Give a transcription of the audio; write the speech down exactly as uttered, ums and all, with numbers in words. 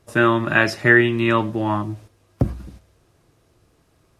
film as Harry Neal Baum.